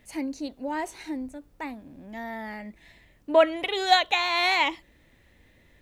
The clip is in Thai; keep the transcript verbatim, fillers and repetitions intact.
ฉันคิดว่าฉันจะแต่งงานบนเรือแก